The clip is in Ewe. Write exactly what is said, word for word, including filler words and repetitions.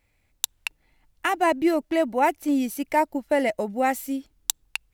Ababio kple Boating yi sikakuƒe le Obuasi.